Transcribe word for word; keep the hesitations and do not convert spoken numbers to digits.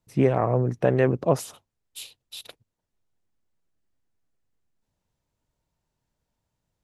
في عوامل تانية بتأثر.